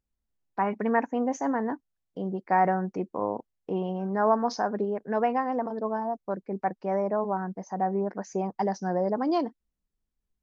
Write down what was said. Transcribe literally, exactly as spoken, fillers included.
Para el primer fin de semana indicaron tipo, eh, no vamos a abrir, no vengan en la madrugada porque el parqueadero va a empezar a abrir recién a las nueve de la mañana.